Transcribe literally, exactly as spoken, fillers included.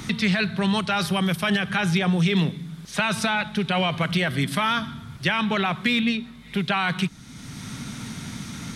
Health promoters wamefanya kazi ya muhimu. Sasa tutawapatia vifaa. Jambo la pili, tutahakikisha